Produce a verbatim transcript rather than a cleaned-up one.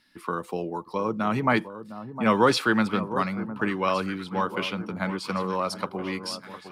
for a full workload. Now he might, you know, Royce Freeman's been running pretty well. He was more efficient than Henderson over the last couple of weeks.